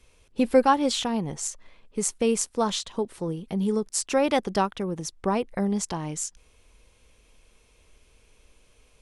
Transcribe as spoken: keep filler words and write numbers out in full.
He forgot his shyness. His face flushed hopefully, and he looked straight at the doctor with his bright, earnest eyes.